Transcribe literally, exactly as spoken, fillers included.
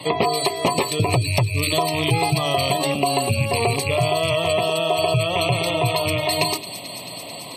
దుర్గుణములు మాని